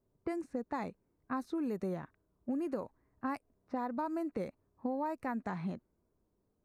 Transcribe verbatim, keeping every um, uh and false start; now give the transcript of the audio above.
ᱢᱤᱫᱴᱟᱝ ᱥᱮᱛᱟᱭ ᱟᱹᱥᱩᱞ ᱞᱮᱫᱮᱭᱟ, ᱩᱱᱤ ᱫᱚ ᱟᱡ ᱪᱟᱨᱣᱟ ᱢᱮᱱᱛᱮ ᱦᱚᱦᱚᱣᱟᱭ ᱠᱟᱱ ᱛᱟᱦᱮᱸᱫ ᱾